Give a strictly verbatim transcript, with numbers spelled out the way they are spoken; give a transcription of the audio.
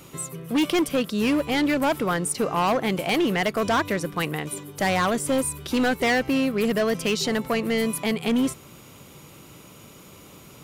We can take you and your loved ones to all and any medical doctor's appointments, dialysis, chemotherapy, rehabilitation appointments, and any